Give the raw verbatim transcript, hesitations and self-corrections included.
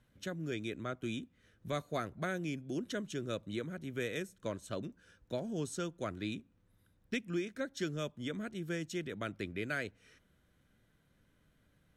trăm người nghiện ma túy và khoảng ba nghìn bốn trăm trường hợp nhiễm H I V AIDS còn sống có hồ sơ quản lý. Tích lũy các trường hợp nhiễm H I V trên địa bàn tỉnh đến nay,